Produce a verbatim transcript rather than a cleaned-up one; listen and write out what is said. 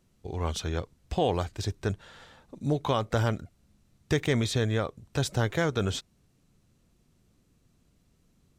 uransa ja Paul lähti sitten mukaan tähän tekemiseen ja tästähän käytännössä